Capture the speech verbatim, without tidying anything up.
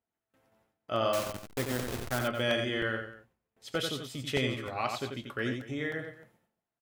Uh, Vigor is kind of bad here. Specialty change Ross would be great here.